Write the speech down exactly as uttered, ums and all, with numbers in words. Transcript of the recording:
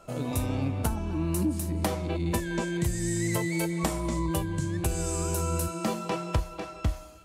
tâm gì.